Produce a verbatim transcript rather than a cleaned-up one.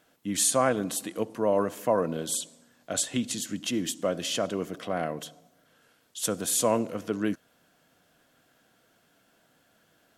You silence the uproar of foreigners as heat is reduced by the shadow of a cloud. So the song of the roof